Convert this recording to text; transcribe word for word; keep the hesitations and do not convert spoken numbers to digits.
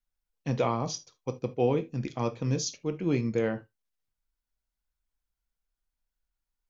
and asked what the boy and the alchemist were doing there.